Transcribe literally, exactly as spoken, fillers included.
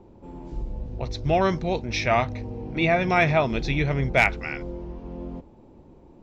What's more important, Shark? Me having my helmet or you having Batman?